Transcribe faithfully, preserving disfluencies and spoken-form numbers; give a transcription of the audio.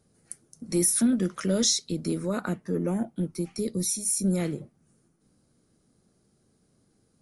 Des sons de cloches et des voix appelant ont été aussi signalés.